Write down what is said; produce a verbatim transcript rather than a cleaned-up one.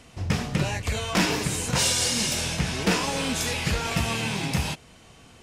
Black hole sun, won't you come?